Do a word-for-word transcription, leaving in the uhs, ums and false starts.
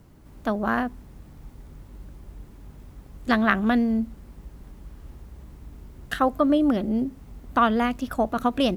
แต่ว่าหลังๆมันเขาก็ไม่เหมือนตอนแรกที่คบอะเขาเปลี่ยน